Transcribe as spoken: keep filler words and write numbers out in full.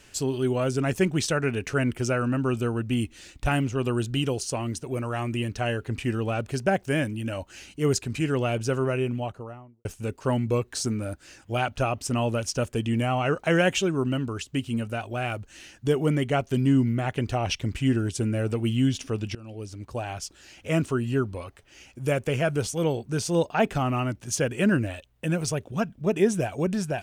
Absolutely was. And I think we started a trend because I remember there would be times where there was Beatles songs that went around the entire computer lab. Because back then, you know, it was computer labs. Everybody didn't walk around with the Chromebooks and the laptops and all that stuff they do now. I, I actually remember, speaking of that lab, that when they got the new Macintosh computers in there that we used for the journalism class and for yearbook, that they had this little this little icon on it that said internet. And it was like, what? What is that? What does that